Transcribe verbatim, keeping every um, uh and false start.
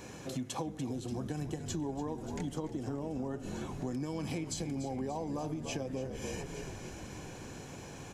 Utopianism. We're going to get to a world, utopia in her own word, where no one hates anymore. We all love each other.